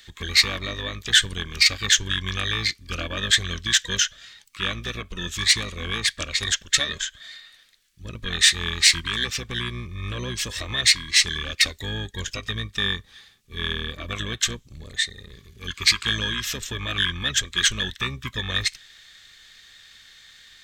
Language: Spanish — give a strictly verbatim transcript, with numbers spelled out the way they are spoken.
porque les he hablado antes sobre mensajes subliminales grabados en los discos que han de reproducirse al revés para ser escuchados. Bueno, pues eh, si bien Led Zeppelin no lo hizo jamás y se le achacó constantemente eh, haberlo hecho, pues eh, el que sí que lo hizo fue Marilyn Manson, que es un auténtico maestro